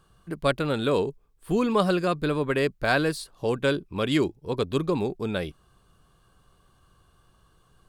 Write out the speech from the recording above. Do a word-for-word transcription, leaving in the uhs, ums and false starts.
పట్టణంలో ఫూల్ మహల్గా పిలువబడే palace, hotel మరియు ఒక దుర్గము ఉన్నాయి.